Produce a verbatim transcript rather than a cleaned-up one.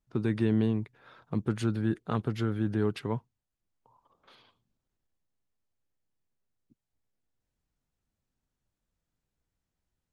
Un peu de gaming, un peu de jeux de vi- un peu de jeux vidéo, tu vois.